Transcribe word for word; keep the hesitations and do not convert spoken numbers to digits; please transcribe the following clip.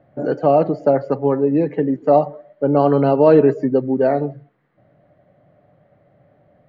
از اطاعت و سرسپردگی کلیسا به نان و نوایی رسیده بودند.